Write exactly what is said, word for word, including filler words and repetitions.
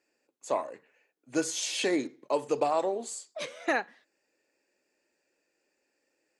sorry, the shape of the bottles.